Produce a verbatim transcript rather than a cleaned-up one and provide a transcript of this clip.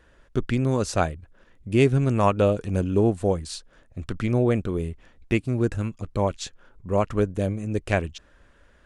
Peppino aside, gave him an order in a low voice, and Peppino went away, taking with him a torch brought with them in the carriage.